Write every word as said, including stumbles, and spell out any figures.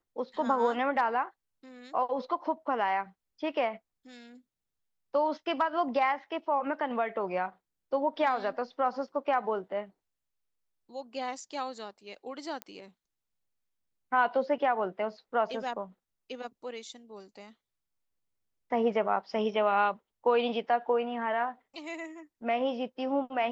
उसको हाँ। भगोने में डाला हम्म और उसको खूब खौलाया। ठीक है। हम्म तो उसके बाद वो गैस के फॉर्म में कन्वर्ट हो गया। तो वो क्या हो हम्म जाता है, उस प्रोसेस को क्या बोलते हैं? वो गैस क्या हो जाती है, उड़ जाती है? हाँ, तो उसे क्या बोलते हैं उस प्रोसेस इवेप को? इवेपोरेशन बोलते हैं। सही जवाब, सही जवाब। कोई नहीं जीता, कोई नहीं हारा। मैं ही जीती हूँ, मैं